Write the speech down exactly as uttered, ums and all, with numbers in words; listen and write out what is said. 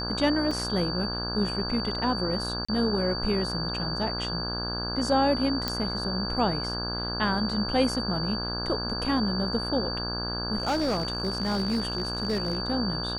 the generous slaver, whose reputed avarice nowhere appears in the transaction, desired him to set his own price, and, in place of money, took the cannon of the fort, with other articles now useless to their late owners.